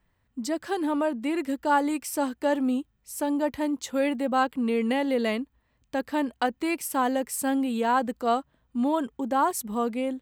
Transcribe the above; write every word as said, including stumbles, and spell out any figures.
जखन हमर दीर्घकालिक सहकर्मी सङ्गठन छोड़ि देबाक निर्णय लेलनि तखन एतेक सालक सङ्ग याद कऽ मोन उदास भऽ गेल।